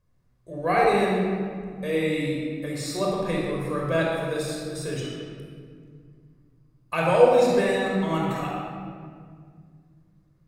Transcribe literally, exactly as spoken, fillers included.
Write in a, a slip of paper for a bet for this decision. I've always been on cut.